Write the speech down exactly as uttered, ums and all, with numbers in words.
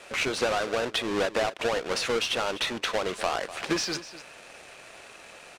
scriptures that I went to at that point was First John two twenty-five. This is